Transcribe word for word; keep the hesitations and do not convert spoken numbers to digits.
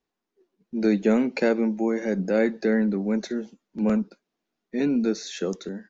The young cabin boy had died during the winter months in the shelter.